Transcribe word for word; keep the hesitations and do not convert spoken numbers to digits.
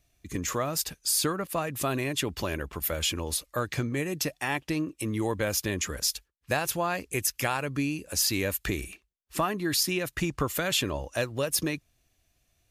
You can trust certified financial planner professionals are committed to acting in your best interest. That's why it's got to be a C F P. Find your C F P professional at Let's Make